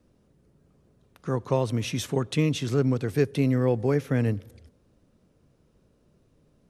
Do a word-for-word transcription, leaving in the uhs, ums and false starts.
Girl calls me. She's fourteen. She's living with her fifteen-year-old boyfriend, and